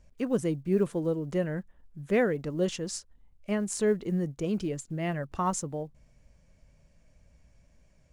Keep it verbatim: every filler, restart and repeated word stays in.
It was a beautiful little dinner, very delicious, and served in the daintiest manner possible.